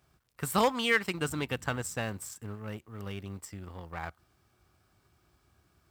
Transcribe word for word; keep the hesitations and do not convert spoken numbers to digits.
Because the whole mirror thing doesn't make a ton of sense in re- relating to the whole rap.